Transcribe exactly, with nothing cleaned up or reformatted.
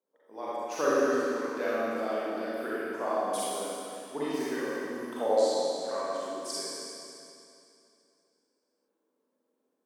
a lot of the treasuries that put down in value, and that created problems for them. What do you think are the root causes of the problems we would see?